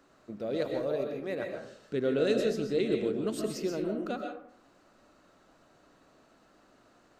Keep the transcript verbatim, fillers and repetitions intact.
todavía jugadores de primera. Pero lo de Enzo es increíble, porque no se lesiona nunca.